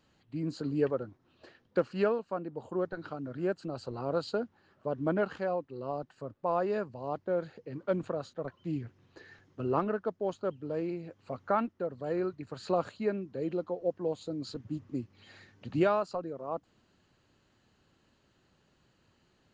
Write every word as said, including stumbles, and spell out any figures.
dienslewering. Te veel van die begroting gaan reeds na salarisse, wat minder geld laat vir paaie, water en infrastruktuur. Belangrike poste bly vakant terwyl die verslag geen duidelike oplossings bied nie. Die D A sal die raad